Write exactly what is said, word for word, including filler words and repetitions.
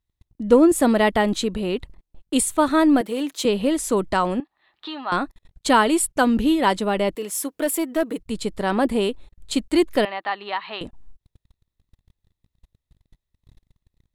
दोन सम्राटांची भेट, इस्फहानमधील चेहेल सोटौन किंवा चाळीसस्तंभी राजवाड्यातील सुप्रसिद्ध भित्तिचित्रामध्ये चित्रित करण्यात आली आहे.